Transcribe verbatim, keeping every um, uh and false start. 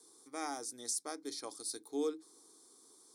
و از نسبت به شاخص کل